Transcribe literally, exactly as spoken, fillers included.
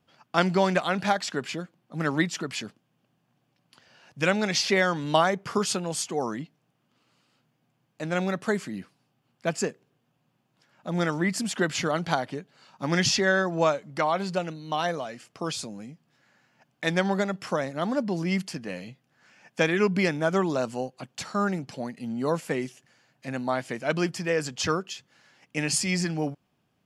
I'm going to unpack Scripture. I'm going to read Scripture. Then I'm going to share my personal story. And then I'm going to pray for you. That's it. I'm going to read some Scripture, unpack it. I'm going to share what God has done in my life personally. And then we're going to pray. And I'm going to believe today that it'll be another level, a turning point in your faith and in my faith. I believe today as a church, in a season where